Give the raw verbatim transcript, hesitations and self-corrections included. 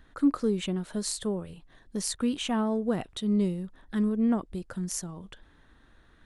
conclusion of her story, the screech owl wept anew and would not be consoled.